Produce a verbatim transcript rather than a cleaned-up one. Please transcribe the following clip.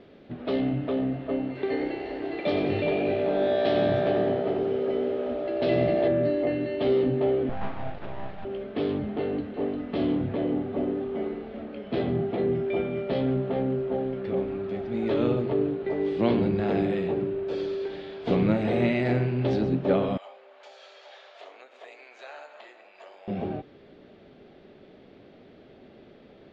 From the night, from the hands of the dark, from the things I didn't know.